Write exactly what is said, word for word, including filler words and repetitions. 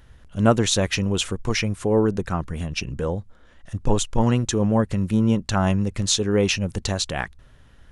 Another section was for pushing forward the comprehension bill and postponing to a more convenient time the consideration of the Test Act.